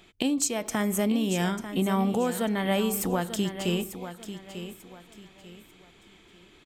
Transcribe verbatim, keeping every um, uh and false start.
Nchi ya Tanzania inaongozwa na rais wa kike